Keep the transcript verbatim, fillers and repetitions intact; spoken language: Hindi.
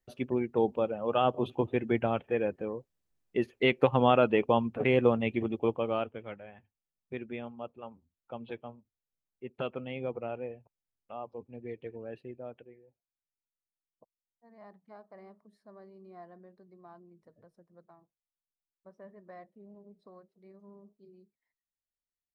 की पूरी टॉपर है और आप उसको फिर भी डांटते रहते हो। इस एक तो हमारा देखो, हम फेल होने की बिल्कुल कगार पे खड़े हैं, फिर भी हम मतलब कम से कम इतना तो नहीं घबरा रहे। आप अपने बेटे को वैसे ही डांट रही हो। अरे यार क्या करें, अब कुछ समझ ही नहीं आ रहा, मेरे तो दिमाग नहीं चलता सच बताऊं। बस ऐसे बैठी हूँ सोच रही हूँ कि